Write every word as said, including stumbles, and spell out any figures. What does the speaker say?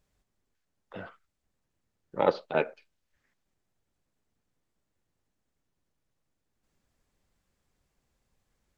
Aspetta.